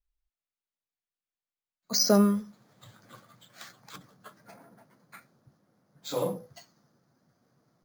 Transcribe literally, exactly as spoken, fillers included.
Osm. Co?